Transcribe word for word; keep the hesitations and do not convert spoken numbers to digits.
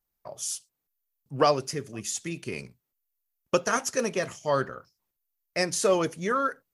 else, relatively speaking. But that's going to get harder. And so if you're